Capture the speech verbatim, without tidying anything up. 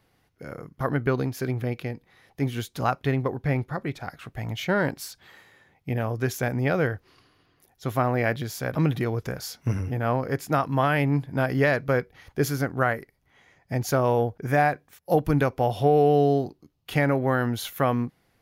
uh, apartment building sitting vacant. Things are just dilapidating, but we're paying property tax. We're paying insurance, you know, this, that, and the other. So finally, I just said, I'm going to deal with this. Mm-hmm. You know, it's not mine, not yet, but this isn't right. And so that opened up a whole can of worms from